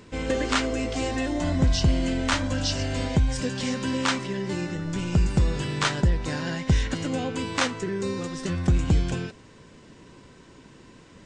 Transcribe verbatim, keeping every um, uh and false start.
Baby, can we give it one more chance? Still can't believe you're leaving me for another guy. After all we've been through, I was there for you.